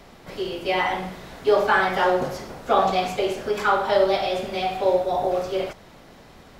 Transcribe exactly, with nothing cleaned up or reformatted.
And you'll find out from this basically how polar it is and therefore what order you